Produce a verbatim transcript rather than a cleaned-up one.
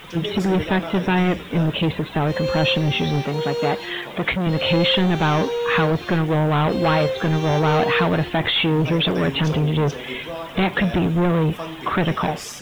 to be affected by it in the case of stellar compression issues and things like that. The communication about how it's going to roll out, why it's going to roll out, how it affects you, here's what we're attempting to do. That could be really critical.